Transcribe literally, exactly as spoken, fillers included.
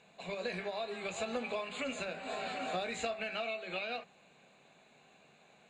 अलैहि वसल्लम कॉन्फ्रेंस है, कारी साहब ने नारा लगाया